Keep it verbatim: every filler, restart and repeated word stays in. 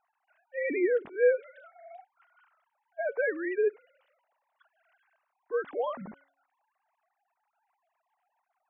Any of this? As I read it. First one.